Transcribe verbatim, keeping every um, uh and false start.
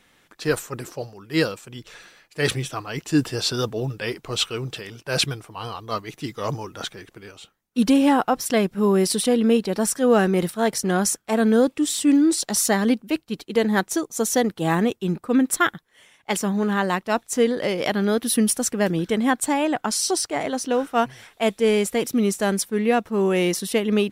til at få det formuleret, fordi statsministeren har ikke tid til at sidde og bruge en dag på at skrive en tale. Der er simpelthen for mange andre vigtige gøremål, der skal ekspederes. I det her opslag på sociale medier, der skriver Mette Frederiksen også, er der noget, du synes er særligt vigtigt i den her tid, så send gerne en kommentar. Altså hun har lagt op til, er der noget, du synes, der skal være med i den her tale? Og så skal jeg ellers love for, at statsministerens følgere på sociale medier